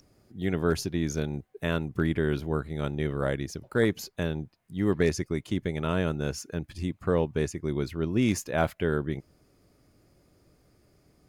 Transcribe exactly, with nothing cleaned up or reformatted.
universities and, and breeders working on new varieties of grapes. And you were basically keeping an eye on this, and Petite Pearl basically was released after being